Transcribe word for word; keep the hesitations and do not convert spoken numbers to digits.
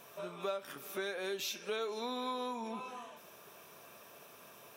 وقف عشق او